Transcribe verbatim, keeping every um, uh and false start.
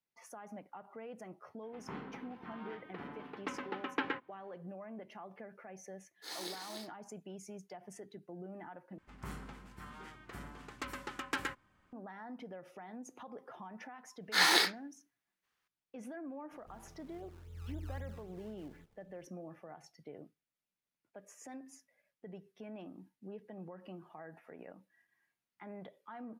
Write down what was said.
seismic upgrades and close two hundred fifty schools while ignoring the childcare crisis, allowing I C B C's deficit to balloon out of control. Land to their friends, public contracts to big donors. Is there more for us to do? You better believe that there's more for us to do. But since the beginning, we've been working hard for you. And I'm